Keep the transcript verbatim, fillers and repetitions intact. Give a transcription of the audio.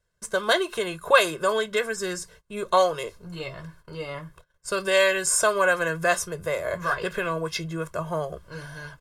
The money can equate. The only difference is you own it. Yeah, yeah. So there is somewhat of an investment there, right, depending on what you do with the home. Mm-hmm.